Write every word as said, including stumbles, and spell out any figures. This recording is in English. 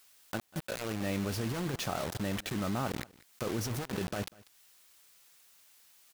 Another early name was a younger child named Kumamari, but was avoided by